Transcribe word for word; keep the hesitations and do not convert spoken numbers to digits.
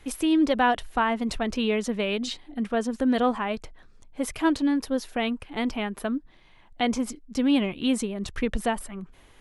He seemed about five and twenty years of age, and was of the middle height. His countenance was frank and handsome, and his demeanour easy and prepossessing.